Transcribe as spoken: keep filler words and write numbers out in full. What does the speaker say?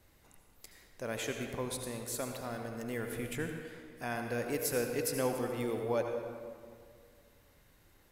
that I should be posting sometime in the near future, and uh, it's a it's an overview of what